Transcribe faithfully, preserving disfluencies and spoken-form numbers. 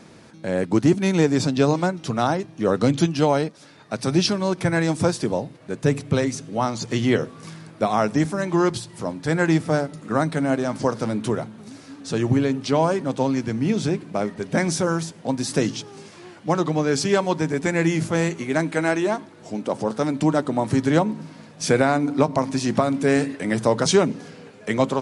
Uh, good evening, ladies and gentlemen. Tonight you are going to enjoy a traditional Canarian festival that takes place once a year. There are different groups from Tenerife, Gran Canaria, and Fuerteventura. So you will enjoy not only the music, but the dancers on the stage. Bueno, como decíamos, desde Tenerife y Gran Canaria, junto a Fuerteventura como anfitrión, serán los participantes en esta ocasión. En otros